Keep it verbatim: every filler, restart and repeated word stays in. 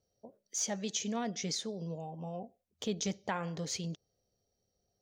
Si avvicinò a Gesù un uomo che, gettandosi in